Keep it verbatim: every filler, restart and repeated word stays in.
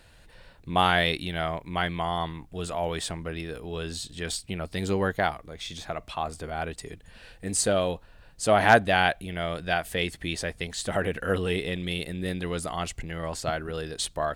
my, you know, my mom was always somebody that was just, you know, things will work out. Like she just had a positive attitude. And so, so I had that, you know, that faith piece, I think, started early in me. And then there was the entrepreneurial side really that sparked